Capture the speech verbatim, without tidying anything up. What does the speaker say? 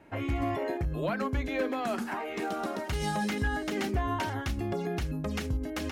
One big game.